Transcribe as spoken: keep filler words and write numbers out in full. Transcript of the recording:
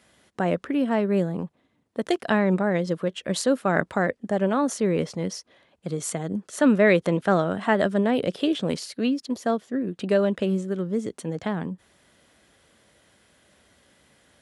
by a pretty high railing, the thick iron bars of which are so far apart that in all seriousness, it is said, some very thin fellow had of a night occasionally squeezed himself through to go and pay his little visits in the town.